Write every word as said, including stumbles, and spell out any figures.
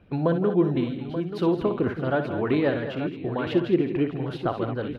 मन्नुगुंडी ही चवथो कृष्णराज वोडेयाराची उमाशेची रिट्रीट म्हणून स्थापन जाली.